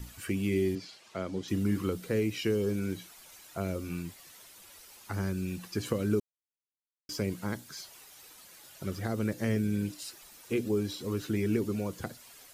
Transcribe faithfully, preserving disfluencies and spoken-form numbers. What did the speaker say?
for years. Um, obviously moved locations, um, and just felt a little the same acts. And obviously having the ends, it was obviously a little bit more attached